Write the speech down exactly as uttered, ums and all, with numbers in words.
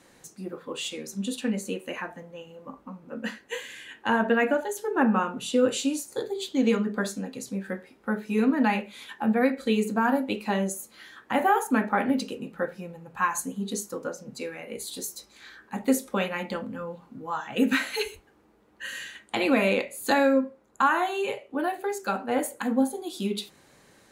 Beautiful shoes. I'm just trying to see if they have the name on them. Uh, but I got this from my mom. She, she's literally the only person that gives me perfume, and I, I'm very pleased about it because I've asked my partner to get me perfume in the past and he just still doesn't do it. It's just, at this point, I don't know why. Anyway, so I, when I first got this, I wasn't a huge